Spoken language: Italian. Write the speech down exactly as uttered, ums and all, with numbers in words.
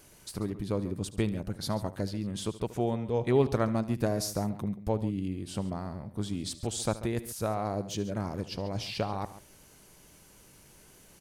gli episodi devo spegnere perché sennò fa casino in sottofondo, e oltre al mal di testa anche un po' di, insomma, così spossatezza generale, c'ho la sciarpa